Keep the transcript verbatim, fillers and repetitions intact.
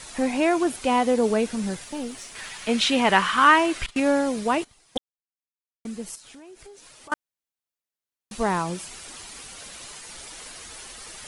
Her hair was gathered away from her face, and she had a high, pure, white voice and the straightest brows.